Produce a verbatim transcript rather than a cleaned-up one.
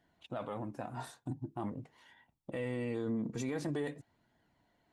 La pregunta a mí. Eh, pues si quieres empie-